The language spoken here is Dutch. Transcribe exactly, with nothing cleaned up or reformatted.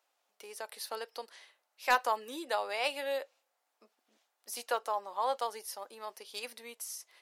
theezakjes van Lipton, gaat dan niet dat weigeren, ziet dat dan nog altijd als iets van iemand te geeft u iets,